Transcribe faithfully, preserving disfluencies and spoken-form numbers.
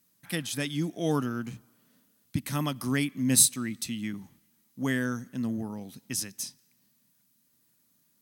package that you ordered become a great mystery to you. Where in the world is it?